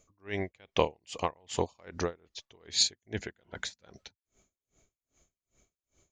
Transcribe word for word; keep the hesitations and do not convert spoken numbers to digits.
ring ketones are also hydrated to a significant extent.